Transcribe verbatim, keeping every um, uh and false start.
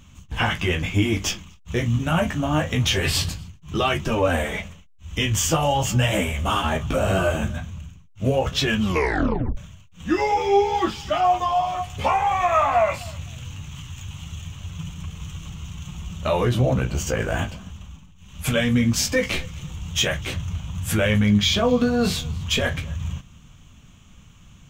Hack in heat. Ignite my interest. Light the way. In Saul's name I burn. Watch and learn. You shall not pass! Always wanted to say that. Flaming stick. Check. Flaming shoulders. Check.